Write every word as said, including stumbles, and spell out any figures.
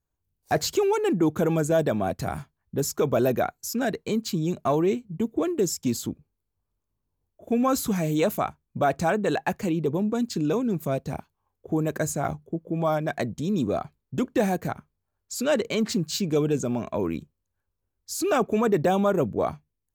A cikin wannan dokar maza da mata da suka balaga suna da ‘yancin yin aure duk wanda suke so, kuma su hayayyafa ba tare da la'akari da bambancin launin fata ko na ƙasa ko kuma na addini ba. Duk da haka, suna da ‘yancin ci gaba da zaman aure, suna kuma da damar rabuwa.